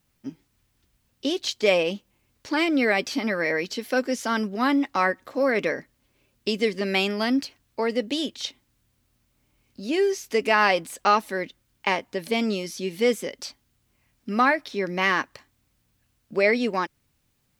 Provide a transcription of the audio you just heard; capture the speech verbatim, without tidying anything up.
Each day, plan your itinerary to focus on one art corridor, either the mainland or the beach. Use the guides offered at the venues you visit. Mark your map where you want